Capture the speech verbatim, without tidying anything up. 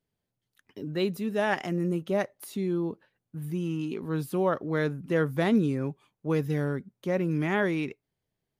They do that, and then they get to the resort where their venue where they're getting married,